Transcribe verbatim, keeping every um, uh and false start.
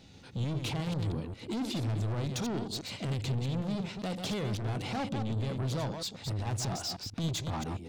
You can do it if you have the right tools and a community that cares about helping you get results, and that's us, Beachbody.